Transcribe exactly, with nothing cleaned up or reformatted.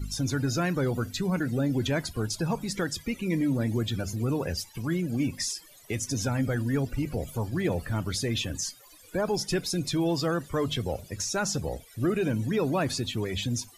Lessons are designed by over two hundred language experts to help you start speaking a new language in as little as three weeks. It's designed by real people for real conversations. Babbel's tips and tools are approachable, accessible, rooted in real-life situations,